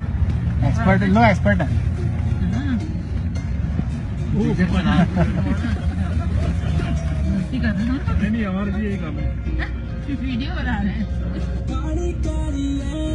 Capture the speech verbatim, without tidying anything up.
Expert लो expert है नहीं नहीं हमारे भी यही काम है वीडियो बना रहे हैं।